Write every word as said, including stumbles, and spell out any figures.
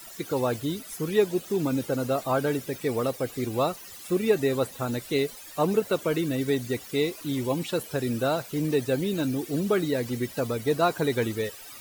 ಸಾಂಸ್ಕೃತಿಕವಾಗಿ ಸುರ್ಯಗುತ್ತು ಮನೆತನದ ಆಡಳಿತಕ್ಕೆ ಒಳಪಟ್ಟಿರುವ ಸುರ್ಯ ದೇವಸ್ಥಾನಕ್ಕೆ ಅಮೃತಪಡಿ ನೈವೇದ್ಯಕ್ಕೆ ಈ ವಂಶಸ್ಥರಿಂದ ಹಿಂದೆ ಜಮೀನನ್ನು ಉಂಬಳಿಯಾಗಿ ಬಿಟ್ಟ ಬಗ್ಗೆ ದಾಖಲೆಗಳಿವೆ.